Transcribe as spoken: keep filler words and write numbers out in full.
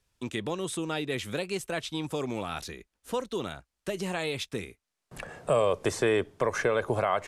Bonusu najdeš v registračním formuláři. Fortuna, teď hraješ ty. Uh, ty jsi prošel jako hráč